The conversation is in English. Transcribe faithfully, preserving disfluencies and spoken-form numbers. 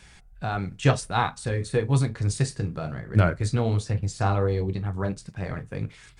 um, just that. So so it wasn't consistent burn rate really, no. because no one was taking salary or we didn't have rents to pay or anything.